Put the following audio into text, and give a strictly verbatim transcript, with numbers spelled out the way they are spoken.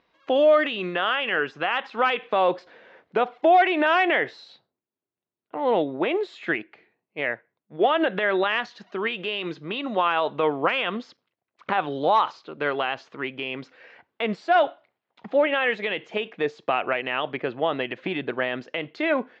forty-niners. That's right, folks. The forty-niners. A little win streak here. Won their last three games. Meanwhile, the Rams have lost their last three games. And so, forty-niners are going to take this spot right now because, one, they defeated the Rams, and two,